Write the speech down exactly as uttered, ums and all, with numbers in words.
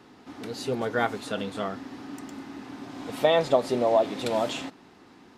Let's see what my graphics settings are. The fans don't seem to like it too much.